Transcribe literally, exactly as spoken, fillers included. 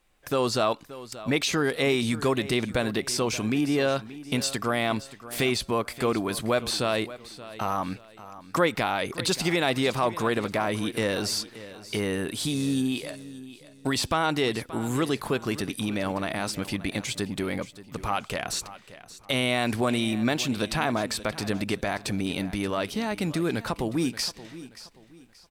those out. Make sure, A, you go to David Benedict's social media, Instagram, Facebook, go to his website. Um, great guy. Just to give you an idea of how great of a guy he is, is he responded really quickly to the email when I asked him if he'd be interested in doing a, the podcast. And when he mentioned the time, I expected him to get back to me and be like, yeah, I can do it in a couple weeks.